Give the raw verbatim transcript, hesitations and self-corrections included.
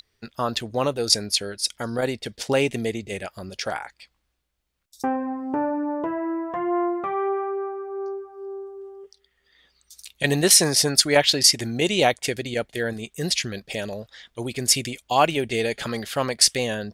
onto one of those inserts, I'm ready to play the MIDI data on the track. And in this instance, we actually see the MIDI activity up there in the instrument panel, but we can see the audio data coming from Xpand